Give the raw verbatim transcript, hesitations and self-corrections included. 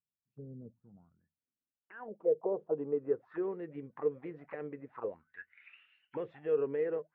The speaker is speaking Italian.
nazionale, anche a costo di mediazione e di improvvisi cambi di fronte. Monsignor Romero,